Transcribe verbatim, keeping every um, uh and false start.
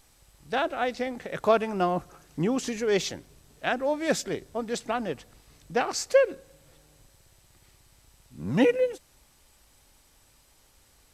That, I think, according now, new situation, and obviously on this planet, there are still millions